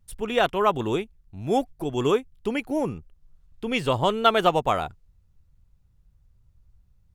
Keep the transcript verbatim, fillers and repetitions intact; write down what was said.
পুলি আঁতৰাবলৈ মোক ক'বলৈ তুমি কোন? তুমি জহন্নামে যাব পাৰা।